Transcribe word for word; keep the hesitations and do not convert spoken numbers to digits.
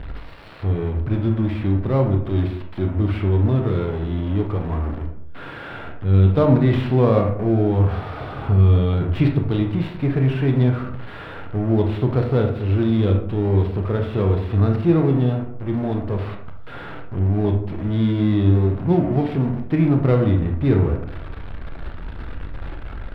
предыдущей управы, то есть бывшего мэра и ее команды. Там речь шла о чисто политических решениях. Вот. Что касается жилья, то сокращалось финансирование ремонтов. Вот. И, ну, в общем, три направления. Первое.